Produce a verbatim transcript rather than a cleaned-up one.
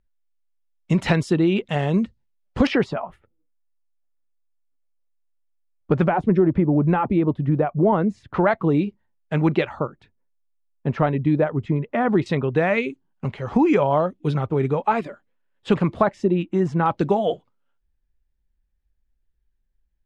intensity and push yourself. But the vast majority of people would not be able to do that once correctly and would get hurt. And trying to do that routine every single day, I don't care who you are, was not the way to go either. So complexity is not the goal.